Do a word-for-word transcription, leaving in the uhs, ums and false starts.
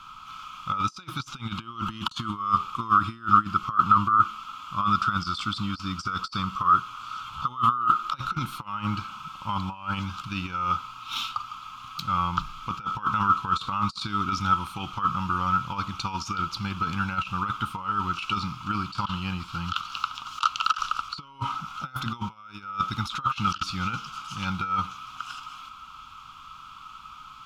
Uh, the safest thing to do would be to uh, go over here and read the part number on the transistors and use the exact same part. However, I couldn't find online the uh, um, what that part number corresponds to. It doesn't have a full part number on it. All I can tell is that it's made by International Rectifier, which doesn't really tell me anything. So I have to go by uh, the construction of this unit, and uh,